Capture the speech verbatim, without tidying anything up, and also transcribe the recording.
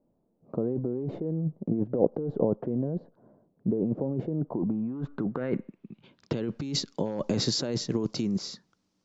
collaboration with doctors or trainers. The information could be used to guide therapies or exercise routines.